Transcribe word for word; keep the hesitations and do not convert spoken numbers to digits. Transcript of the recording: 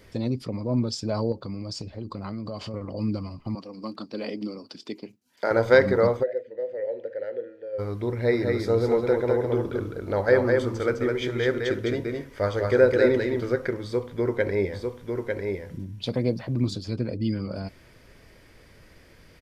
السنه دي في رمضان، بس لا هو كان ممثل حلو، كان عامل جعفر العمده مع محمد رمضان، كان طلع ابنه لو تفتكر. انا لما فاكر، كان اه فاكر في جعفر العمدة كان عامل آه، دور هايل. بس انا زي ما قلت لك، انا برضو ال- ال- النوعيه من المسلسلات دي مش اللي هي بتشدني، فعشان كده هتلاقيني مش متذكر بالظبط دوره كان ايه يعني. مم. شكلك كده بتحب المسلسلات القديمه بقى.